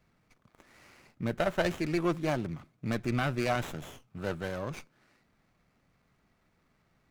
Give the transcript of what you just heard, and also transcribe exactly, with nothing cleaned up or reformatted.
Μετά θα έχει λίγο διάλειμμα, με την άδειά σας βεβαίως,